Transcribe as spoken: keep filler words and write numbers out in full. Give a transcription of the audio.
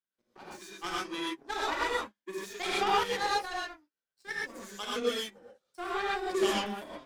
This is unbelievable. No, I don't know. This is unbelievable. This is unbelievable.